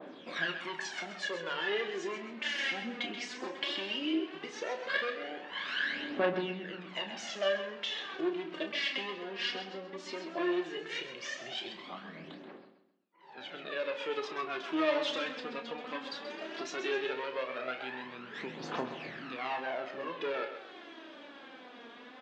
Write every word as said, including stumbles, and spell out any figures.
halbwegs funktional sind, fand ich es okay bis April. Bei dem im Emsland, wo die Brennstäbe schon so ein bisschen oll sind, finde ich es nicht in Ordnung. Ich bin eher dafür, dass man halt früher aussteigt mit Atomkraft, dass halt eher die erneuerbaren Energien in den Fokus kommen. Ja, aber also der